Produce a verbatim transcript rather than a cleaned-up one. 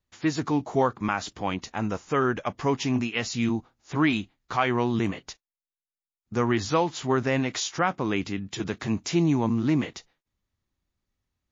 physical quark mass point, and the third approaching the S U three chiral limit. The results were then extrapolated to the continuum limit,